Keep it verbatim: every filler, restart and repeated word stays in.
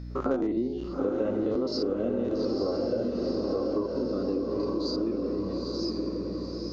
kabiri batangira basobanura neza u Rwanda bavuga ko u Rwanda rufite urusobe runini